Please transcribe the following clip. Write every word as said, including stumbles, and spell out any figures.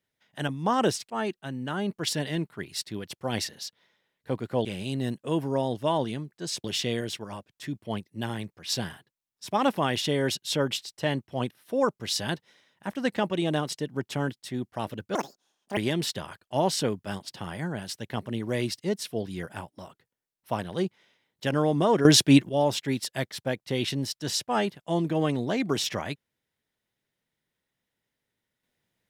and a modest despite a nine percent increase to its prices. Coca-Cola gain in overall volume, display shares were up two point nine percent. Spotify shares surged ten point four percent after the company announced it returned to profitability. three M stock also bounced higher as the company raised its full-year outlook. Finally, General Motors beat Wall Street's expectations despite ongoing labor strike